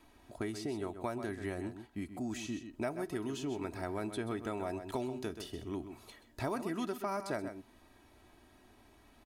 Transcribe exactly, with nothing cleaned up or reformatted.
回线有关的人与故事。南回铁路是我们台湾最后一段完工的铁路。台湾铁路的发展